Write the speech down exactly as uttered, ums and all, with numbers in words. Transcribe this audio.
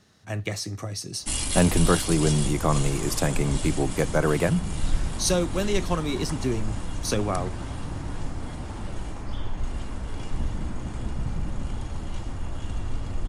and guessing prices. And conversely, when the economy is tanking, people get better again? So when the economy isn't doing so well,